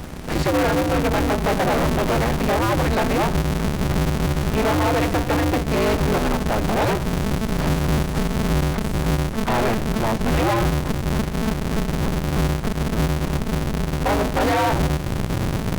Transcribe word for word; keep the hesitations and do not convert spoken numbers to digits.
Seguramente que va a estar para la fotografía por el avión y vamos a ver exactamente qué es lo que nos falta, ¿vale? A ver, vamos para arriba. Vamos para allá.